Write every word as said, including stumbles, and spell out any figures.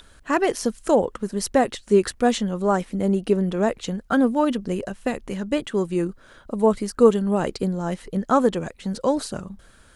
Habits of thought with respect to the expression of life in any given direction unavoidably affect the habitual view of what is good and right in life in other directions also.